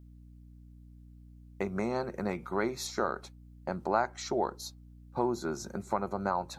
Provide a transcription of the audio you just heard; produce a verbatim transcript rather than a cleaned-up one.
A man in a gray shirt and black shorts poses in front of a mountain.